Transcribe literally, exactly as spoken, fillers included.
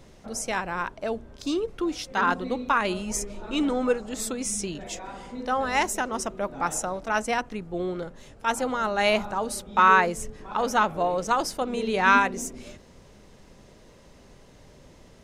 O Ceará é o quinto estado do país em número de suicídio. Então essa é a nossa preocupação, trazer à tribuna, fazer um alerta aos pais, aos avós, aos familiares,